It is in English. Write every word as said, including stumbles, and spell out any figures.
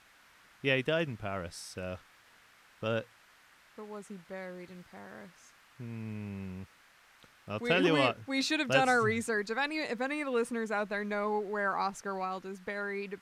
Yeah, he died in Paris, so... But... But was he buried in Paris? Hmm... I'll we, tell you we, what. We should have done our research. If any if any of the listeners out there know where Oscar Wilde is buried,